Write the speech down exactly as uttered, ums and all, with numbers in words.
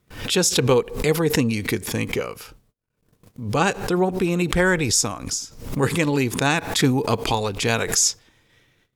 just about everything you could think of. But there won't be any parody songs. We're going to leave that to apologetics.